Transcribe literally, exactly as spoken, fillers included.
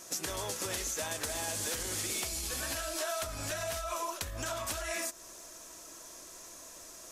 There's no place I'd rather be. No, no, no, no place.